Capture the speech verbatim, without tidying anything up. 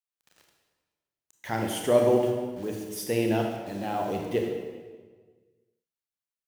kind of struggled with staying up, and now it dipped.